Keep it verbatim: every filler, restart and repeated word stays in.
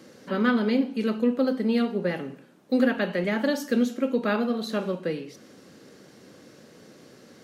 Anava malament i la culpa la tenia el govern, un grapat de lladres que no es preocupava de la sort del país.